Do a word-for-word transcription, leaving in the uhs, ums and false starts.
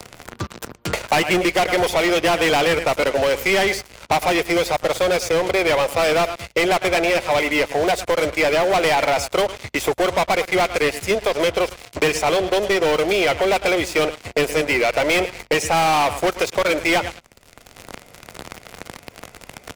Hay que indicar que hemos salido ya de la alerta, pero como decíais, ha fallecido esa persona, ese hombre de avanzada edad, en la pedanía de Jabalí Viejo. Una escorrentía de agua le arrastró y su cuerpo apareció a trescientos metros del salón donde dormía con la televisión encendida. También esa fuerte escorrentía